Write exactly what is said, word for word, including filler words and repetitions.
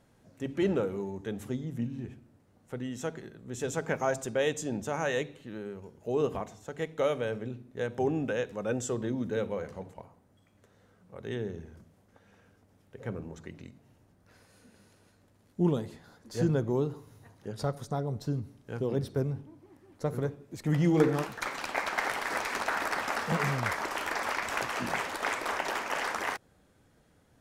det binder jo den frie vilje. Fordi så, hvis jeg så kan rejse tilbage i tiden, så har jeg ikke øh, råderet. Så kan jeg ikke gøre, hvad jeg vil. Jeg er bundet af, hvordan så det ud der, hvor jeg kom fra. Og det, det kan man måske ikke lide. Ulrik, tiden ja. er gået. Ja. Tak for at snakke om tiden. Ja. Det var rigtig spændende. Tak for det. Skal vi give Ulrik en hånd?